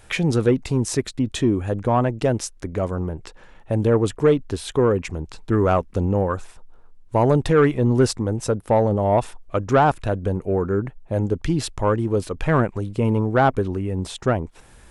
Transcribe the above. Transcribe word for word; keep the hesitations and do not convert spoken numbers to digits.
Elections of eighteen sixty-two had gone against the government, and there was great discouragement throughout the North. Voluntary enlistments had fallen off, a draft had been ordered, and the peace party was apparently gaining rapidly in strength.